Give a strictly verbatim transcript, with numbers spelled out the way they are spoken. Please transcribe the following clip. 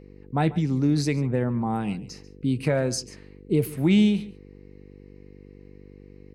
might be losing their mind. Because if we